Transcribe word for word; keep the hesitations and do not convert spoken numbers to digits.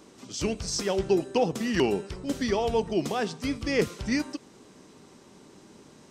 Junte-se ao doutor Bio, o biólogo mais divertido